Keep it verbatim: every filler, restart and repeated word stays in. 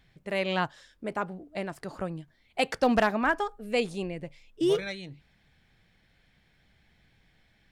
τρέλα μετά από ένα-δυο χρόνια. Εκ των πραγμάτων δεν γίνεται. Μπορεί Ή... να γίνει.